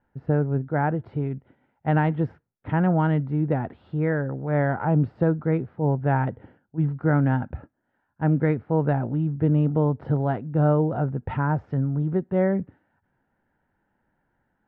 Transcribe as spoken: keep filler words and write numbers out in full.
episode with gratitude. And I just kind of want to do that here, where I'm so grateful that we've grown up. I'm grateful that we've been able to let go of the past and leave it there.